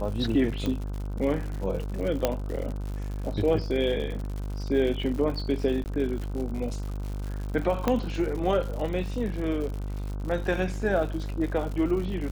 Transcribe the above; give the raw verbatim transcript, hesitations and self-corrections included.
ravi de est petit. Ouais. Ouais. Ouais, donc euh, en soi c'est c'est une bonne spécialité, je trouve. Bon. Mais par contre, je, moi en médecine, je m'intéressais à tout ce qui est cardiologie. Je